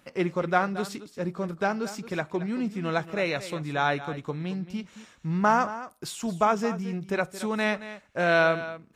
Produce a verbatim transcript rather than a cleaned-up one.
e ricordandosi, ricordandosi che la community non la crei a suon di like o di commenti, ma su base di interazione eh,